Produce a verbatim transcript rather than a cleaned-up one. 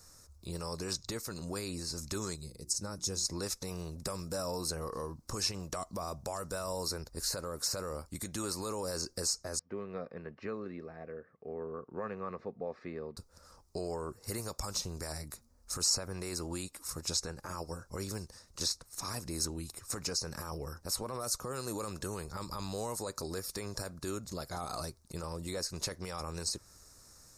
You know, there's different ways of doing it. It's not just lifting dumbbells or, or pushing dar- uh, barbells and et cetera, et cetera. You could do as little as, as, as doing a, an agility ladder or running on a football field or hitting a punching bag for seven days a week for just an hour, or even just five days a week for just an hour. That's what I'm, that's currently what I'm doing. I'm, I'm more of like a lifting type dude. Like, I, like, you know, you guys can check me out on Instagram.